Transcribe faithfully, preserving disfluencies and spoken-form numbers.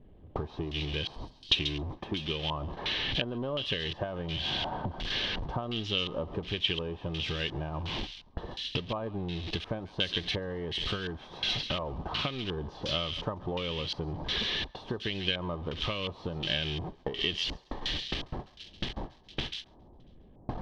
perceiving this to to go on. And the military is having tons of, of capitulations right now. The Biden Defense Secretary has purged oh, hundreds of Trump loyalists and stripping them of their posts, and, and it's